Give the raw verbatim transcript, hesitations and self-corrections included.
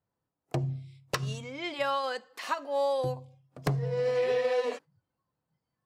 빌려 타고